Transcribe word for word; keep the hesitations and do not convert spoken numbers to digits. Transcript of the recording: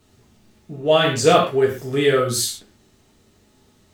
winds up with Leo's